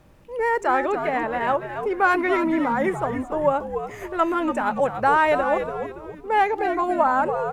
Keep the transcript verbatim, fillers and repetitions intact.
แม่จ๋าก็แก่แล้วที่บ้านก็ยังมีหมาอีกสองตัวลำพังจ๋าอดได้แล้วแม่ก็เป็นเบาหวาน